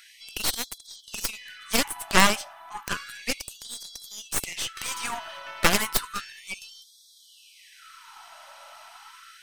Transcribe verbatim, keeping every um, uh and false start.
Ich wünsche jetzt gleich mit slash Video deine Zukunft.